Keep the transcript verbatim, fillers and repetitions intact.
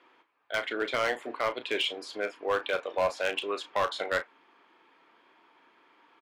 After retiring from competition, Smith worked at the Los Angeles Parks and Rec.